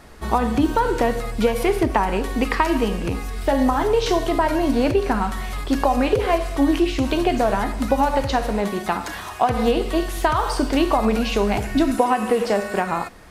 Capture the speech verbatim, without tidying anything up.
और दीपक दत्त जैसे सितारे दिखाई देंगे। सलमान ने शो के बारे में ये भी कहा कि कॉमेडी हाई स्कूल की शूटिंग के दौरान बहुत अच्छा समय बीता और ये एक साफ सुथरी कॉमेडी शो है जो बहुत दिलचस्प रहा।